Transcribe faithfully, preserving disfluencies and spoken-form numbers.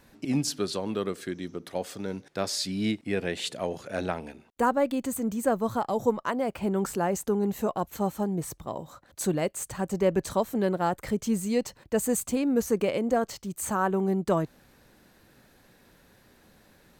insbesondere für die Betroffenen, dass sie ihr Recht auch erlangen. Dabei geht es in dieser Woche auch um Anerkennungsleistungen für Opfer von Missbrauch. Zuletzt hatte der Betroffenenrat kritisiert, das System müsse geändert, die Zahlungen deutlich